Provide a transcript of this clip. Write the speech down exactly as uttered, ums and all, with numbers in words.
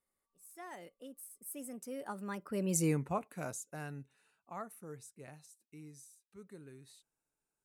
So, it's season two of my Queer Museum podcast, and our first guest is Boogaloo.